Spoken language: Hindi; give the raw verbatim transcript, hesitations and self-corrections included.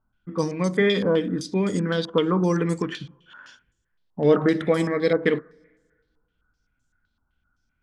कहूँगा कि अ, इसको इन्वेस्ट कर लो गोल्ड में कुछ और बिटकॉइन वगैरह क्रिप्टो